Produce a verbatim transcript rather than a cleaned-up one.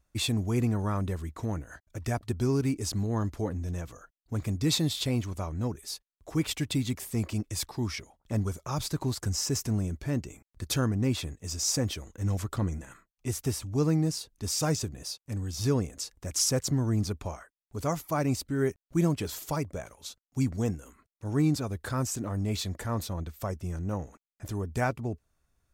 waiting around every corner, adaptability is more important than ever. When conditions change without notice, quick strategic thinking is crucial. And with obstacles consistently impending, determination is essential in overcoming them. It's this willingness, decisiveness, and resilience that sets Marines apart. With our fighting spirit, we don't just fight battles, we win them. Marines are the constant our nation counts on to fight the unknown. And through adaptable